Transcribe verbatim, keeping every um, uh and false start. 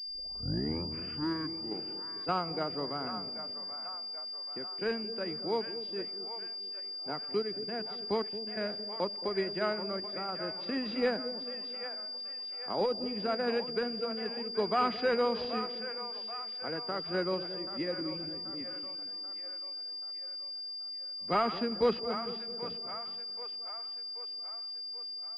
krzyku, zaangażowani. Dziewczęta i chłopcy, na których wnet spocznie odpowiedzialność za decyzje, a od nich zależeć będą nie tylko wasze losy, ale także losy wielu innych ludzi. Waszym posłuszeństwem